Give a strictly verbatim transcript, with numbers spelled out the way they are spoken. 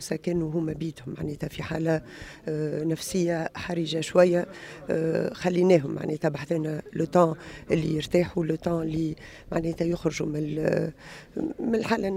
ساكن وهما بيتهم معناتها في حالة نفسية حرجة شوية، خليناهم معناتها بحث لنا لو طون اللي يرتاحوا، لو طون اللي معناتها يخرجوا من من الحالة